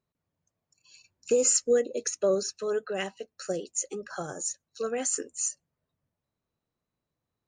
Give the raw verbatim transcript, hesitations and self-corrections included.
This would expose photographic plates and cause fluorescence.